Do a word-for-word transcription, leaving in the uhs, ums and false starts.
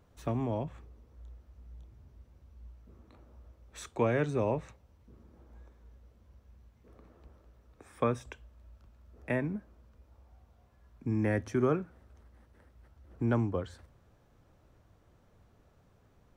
sum of squares of first n natural numbers.